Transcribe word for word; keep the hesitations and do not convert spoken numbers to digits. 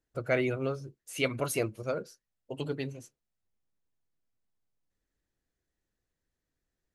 Tocar irnos cien por ciento, ¿sabes? ¿O tú qué piensas?